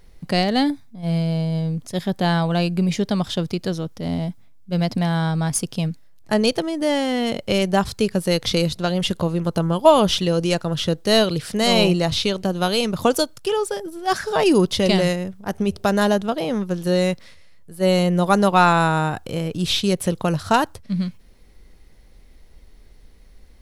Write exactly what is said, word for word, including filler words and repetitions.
כאלה. צריך את אולי גמישות המחשבתית הזאת באמת מהמעסיקים. אני תמיד העדפתי כזה, כשיש דברים שקובעים אותם מראש, להודיע כמה שיותר לפני, להשאיר את הדברים, בכל זאת, כאילו, זה, זה אחריות של, את מתפנה לדברים, אבל זה, זה נורא נורא אישי אצל כל אחת.